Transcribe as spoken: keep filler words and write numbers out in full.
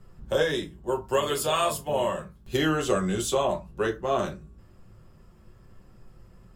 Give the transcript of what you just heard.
Hey, we're Brothers Osborne. Here is our new song, Break Mine.